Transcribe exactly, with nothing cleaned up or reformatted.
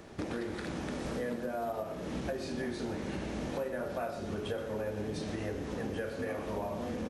And uh, I used to do some play down classes with Jeff Orlando. He used to be in, in Jeff's band for a while.